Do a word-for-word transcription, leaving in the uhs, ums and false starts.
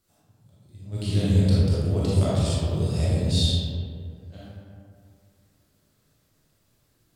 I kirkerne, der, der bruger de faktisk ordet Herrens.